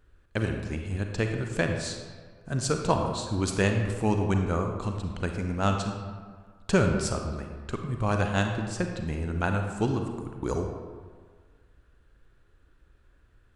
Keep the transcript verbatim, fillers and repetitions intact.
Evidently he had taken offence, and Sir Thomas, who was then before the window contemplating the mountain, turned suddenly, took me by the hand, and said to me in a manner full of good will,